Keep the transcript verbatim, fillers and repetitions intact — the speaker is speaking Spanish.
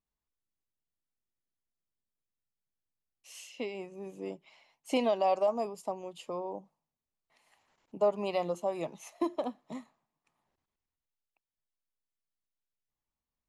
Sí, sí, sí. Sí, no, la verdad me gusta mucho dormir en los aviones.